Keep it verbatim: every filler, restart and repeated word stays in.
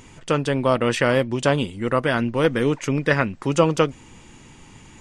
전쟁과 러시아의 무장이 유럽의 안보에 매우 중대한 부정적